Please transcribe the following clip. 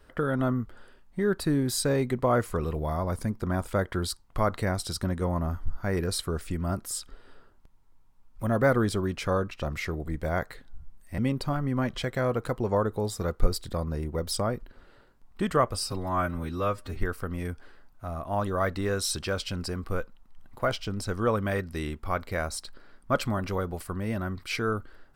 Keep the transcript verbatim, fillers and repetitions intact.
And I'm here to say goodbye for a little while. I think the Math Factors podcast is going to go on a hiatus for a few months. When our batteries are recharged, I'm sure we'll be back. In the meantime, you might check out a couple of articles that I posted on the website. Do drop us a line. We love to hear from you. Uh, all your ideas, suggestions, input, questions have really made the podcast much more enjoyable for me, and I'm sure